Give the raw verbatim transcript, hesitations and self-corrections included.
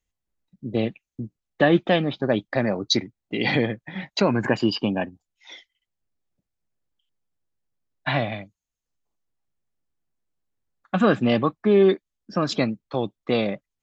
で、大体の人がいっかいめは落ちるっていう超難しい試験があります。はいはい。あ、そうですね。僕、その試験通って、